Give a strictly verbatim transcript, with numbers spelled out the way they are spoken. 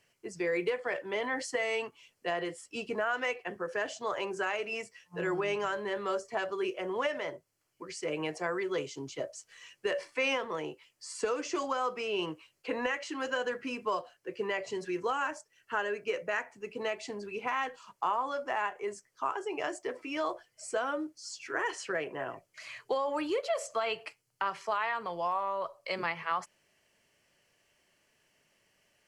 is very different. Men are saying that it's economic and professional anxieties that are weighing on them most heavily, and women, we're saying it's our relationships, that family, social well-being, connection with other people, the connections we've lost, how do we get back to the connections we had? All of that is causing us to feel some stress right now. Well, were you just like a fly on the wall in my house?